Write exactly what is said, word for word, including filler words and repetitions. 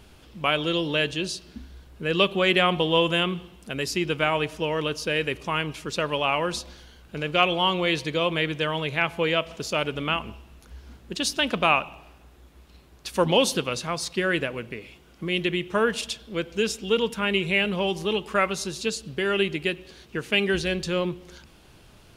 by little ledges. And they look way down below them, and they see the valley floor, let's say. They've climbed for several hours, and they've got a long ways to go. Maybe they're only halfway up the side of the mountain. But just think about, for most of us, how scary that would be. I mean, to be perched with this little tiny handholds, little crevices, just barely to get your fingers into them.